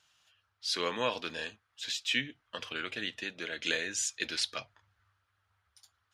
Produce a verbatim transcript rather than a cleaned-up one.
Ce hameau ardennais se situe entre les localités de La Glaise et de Spa.